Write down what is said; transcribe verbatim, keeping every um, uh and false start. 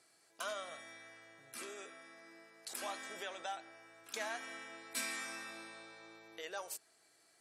un, deux, trois, coups vers le bas, quatre. Et là, on